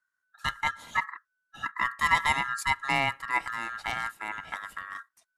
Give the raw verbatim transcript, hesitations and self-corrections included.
قلت لك انا مسافر تروح لي مش عارف اعمل ايه.